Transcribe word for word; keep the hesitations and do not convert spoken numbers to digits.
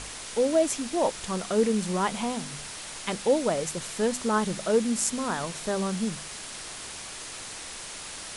Always he walked on Odin's right hand, and always the first light of Odin's smile fell on him.